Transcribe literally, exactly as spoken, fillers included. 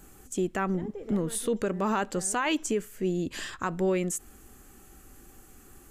І там ну, супер багато сайтів і, або інстаграмів.